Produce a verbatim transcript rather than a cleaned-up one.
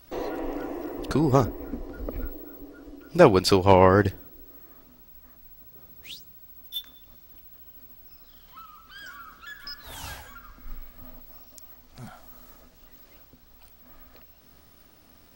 Cool, huh? That wasn't so hard.